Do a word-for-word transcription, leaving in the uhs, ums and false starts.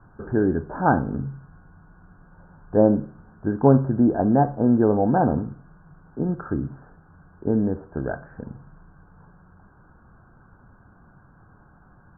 a period of time, then there's going to be a net angular momentum increase in this direction.